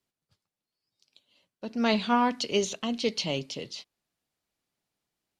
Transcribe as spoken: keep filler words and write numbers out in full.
But my heart is agitated.